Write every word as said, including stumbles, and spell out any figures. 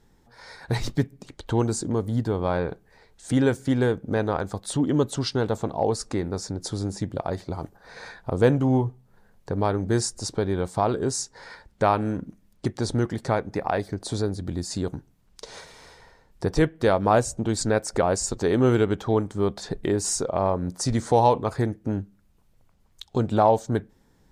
Ich, be- ich betone das immer wieder, weil viele, viele Männer einfach zu immer zu schnell davon ausgehen, dass sie eine zu sensible Eichel haben. Aber wenn du der Meinung bist, dass bei dir der Fall ist, dann gibt es Möglichkeiten, die Eichel zu sensibilisieren. Der Tipp, der am meisten durchs Netz geistert, der immer wieder betont wird, ist, ähm, zieh die Vorhaut nach hinten und lauf mit